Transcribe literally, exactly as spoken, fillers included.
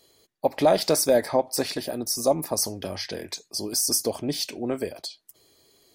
Obgleich das Werk hauptsächlich eine Zusammenfassung darstellt, so ist es doch nicht ohne Wert.